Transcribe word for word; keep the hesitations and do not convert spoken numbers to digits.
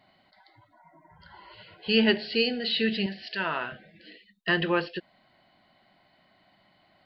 He had seen the shooting star and was